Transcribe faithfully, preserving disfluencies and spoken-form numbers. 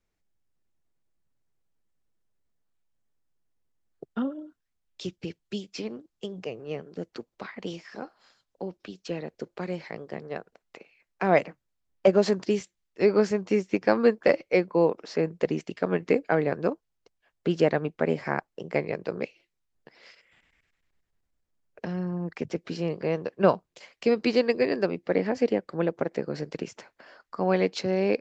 Ah, que te pillen engañando a tu pareja o pillar a tu pareja engañándote. A ver, egocentris- egocentrísticamente, egocentrísticamente hablando, pillar a mi pareja engañándome. Ah, que te pillen engañando. No, que me pillen engañando a mi pareja sería como la parte egocentrista, como el hecho de